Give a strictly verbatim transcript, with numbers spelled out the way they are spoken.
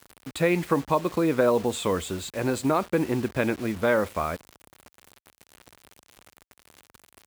obtained from publicly available sources and has not been independently verified.